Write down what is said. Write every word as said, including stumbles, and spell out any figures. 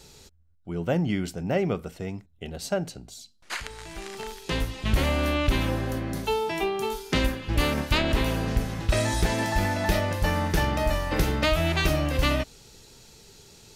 We'll then use the name of the thing in a sentence.